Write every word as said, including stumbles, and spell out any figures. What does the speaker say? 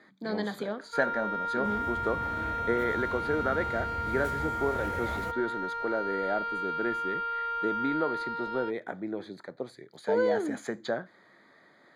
¿Dónde nació? Cerca de donde nació, uh-huh. justo. Eh, le concede una beca y gracias a eso pudo realizar sus estudios en la Escuela de Artes de Dresde de mil novecientos nueve a mil novecientos catorce. O sea, uh. ya se acecha